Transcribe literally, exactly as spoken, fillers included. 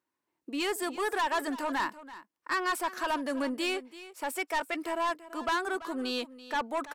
बियो जोबोद रागा जोंथावना। आं आसा खालामदोंमोन दि सासे कारपेन्टारआ गोबां रोखोमनि कापब'र्ड